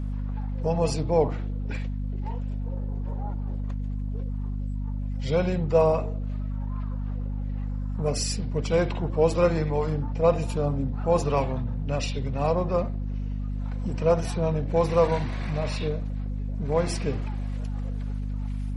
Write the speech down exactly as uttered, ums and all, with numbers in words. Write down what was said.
Pomozi Bog. Želim da vas u početku pozdravim ovim tradicionalnim pozdravom našeg naroda i tradicionalnim pozdravom naše vojske.